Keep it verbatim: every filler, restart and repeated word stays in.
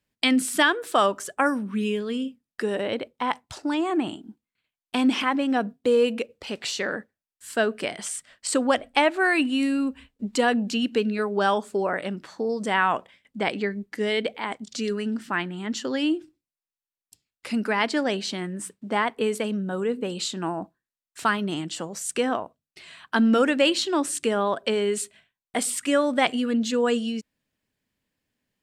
And some folks are really good at planning and having a big picture focus. So whatever you dug deep in your well for and pulled out that you're good at doing financially, congratulations, that is a motivational financial skill. A motivational skill is a skill that you enjoy using.